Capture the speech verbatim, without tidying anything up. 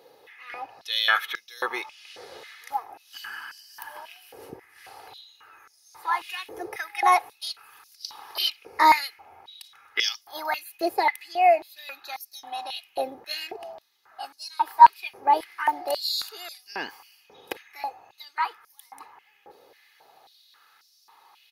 Day after Derby. So I dropped the coconut. It, it, uh, yeah. It was disappeared for just a minute, and then, and then I felt it right on this shoe. Hmm. The, the right one.